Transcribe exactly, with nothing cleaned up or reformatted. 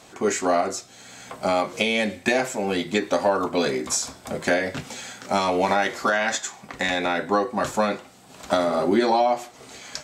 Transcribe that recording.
push rods, um, and definitely get the harder blades. Okay, uh, when I crashed and I broke my front uh, wheel off,